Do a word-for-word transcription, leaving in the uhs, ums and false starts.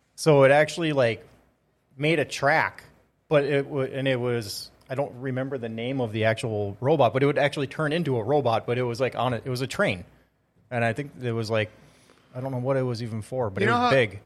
So it actually like made a track, but it w- and it was I don't remember the name of the actual robot, but it would actually turn into a robot. But it was like on it, it was a train, and I think it was like I don't know what it was even for, but you it was how, big.